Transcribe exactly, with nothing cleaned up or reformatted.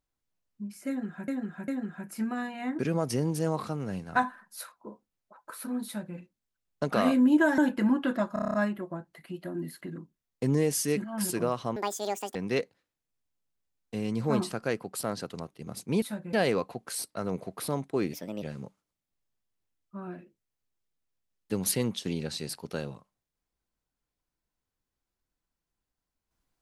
にせんはちまん円。車全然わかんないな。あ、そこ、国産車で。なんか、え、未来ってもっと高いとかって聞いたんですけど。エヌエスエックス が販売終了した時点で、えー、日本一高い国産車となっています。未来は国、あ、でも国産っぽいですよね、未来も。はい。でもセンチュリーらしいです、答えは。